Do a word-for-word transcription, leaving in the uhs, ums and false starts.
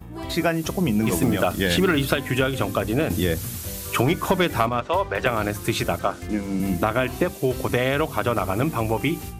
시간이 조금 있는 있습니다. 거군요. 예. 십일월 이십사일 규제하기 전까지는 예. 종이컵에 담아서 매장 안에서 드시다가 음. 나갈 때 그 그대로 가져나가는 방법이